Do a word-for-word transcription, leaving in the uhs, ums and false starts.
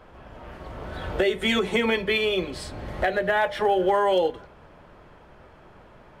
They view human beings and the natural world